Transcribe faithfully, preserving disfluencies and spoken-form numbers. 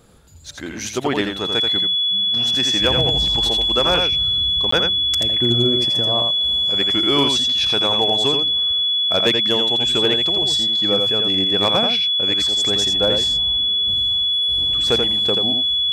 Parce que justement, il a une attaque boostée sévèrement, dix pour cent de trop damage, quand même. Avec le E, et cetera. Avec le E aussi qui shred un mort en zone. Avec bien entendu ce Renekton aussi qui va faire des, des ravages avec son Slice and Dice. Tout ça mis bout à bout.